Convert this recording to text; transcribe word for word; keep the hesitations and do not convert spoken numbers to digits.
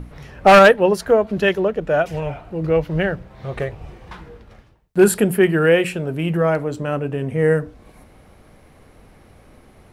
All right, well, let's go up and take a look at that, and we'll, we'll go from here. Okay. This configuration, the V drive was mounted in here.